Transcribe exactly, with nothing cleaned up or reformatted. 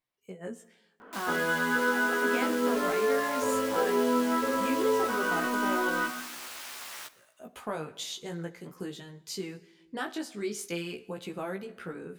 is. Um, again, for writers, uh, you use a remarkable approach in the conclusion to not just restate what you've already proved,